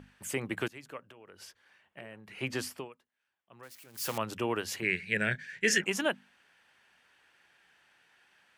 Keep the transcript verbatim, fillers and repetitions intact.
thing because he's got daughters, and he just thought, I'm rescuing someone's daughters here, you know. Is it, isn't it?